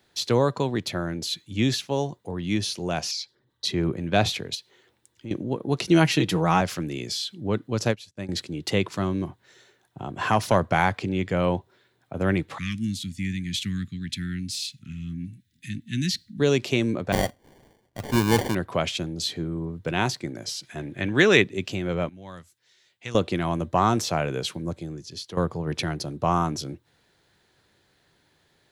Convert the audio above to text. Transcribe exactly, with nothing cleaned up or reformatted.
historical returns useful or useless to investors? What, what can you actually derive from these? What what types of things can you take from? Um, how far back can you go? Are there any problems with using historical returns? Um, and, and this really came about through listener questions who've been asking this. And and really it, it came about more of, hey, look, you know, on the bond side of this, when I'm looking at these historical returns on bonds, and